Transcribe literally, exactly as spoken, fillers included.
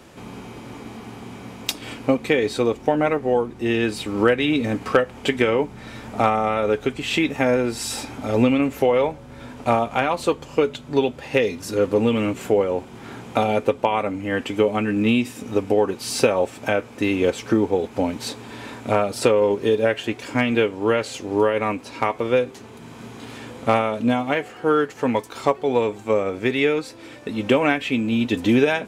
Okay, so the formatter board is ready and prepped to go. Uh, the cookie sheet has aluminum foil. Uh, I also put little pegs of aluminum foil uh, at the bottom here to go underneath the board itself at the uh, screw hole points. Uh, so it actually kind of rests right on top of it. Uh, now I've heard from a couple of uh, videos that you don't actually need to do that.